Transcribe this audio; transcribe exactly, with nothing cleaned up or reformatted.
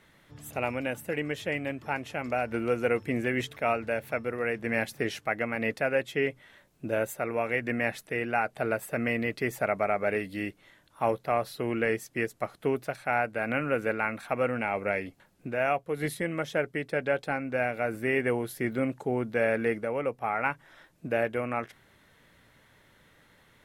سلامونه ستړي مشئ. نن پنجشنبه د دوه زره پنځه ویشت کال د فبرورۍ د میاشتې شپږمه نیټه ده چې د سلواغې د میاشتې له اتلسمې نیټې سره برابرېږي او تاسو له اس بي اس پښتو څخه د نن ورځې لاند خبرونه اورئ. د اپوزیسیون مشر پیټر ډټن د غزې د اوسیدونکو د لیږدولو په اړه د ډونالد